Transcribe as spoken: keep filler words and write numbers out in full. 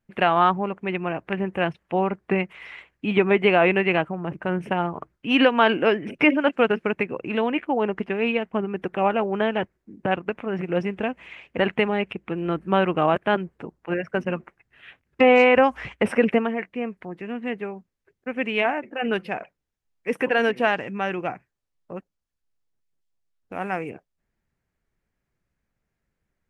trabajo, lo que me demora pues en transporte, y yo me llegaba y no llegaba como más cansado. Y lo malo, es que son los protes, pero te digo, y lo único bueno que yo veía cuando me tocaba a la una de la tarde, por decirlo así, entrar, era el tema de que pues no madrugaba tanto, podía descansar un poco. Pero es que el tema es el tiempo, yo no sé, yo prefería trasnochar, es que trasnochar es madrugar, o- toda la vida.